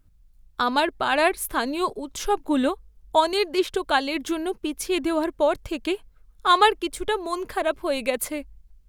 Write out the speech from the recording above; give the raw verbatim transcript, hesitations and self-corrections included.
আমার পাড়ার স্থানীয় উৎসবগুলো অনির্দিষ্টকালের জন্য পিছিয়ে দেওয়ার পর থেকে আমার কিছুটা মন খারাপ হয়ে গেছে।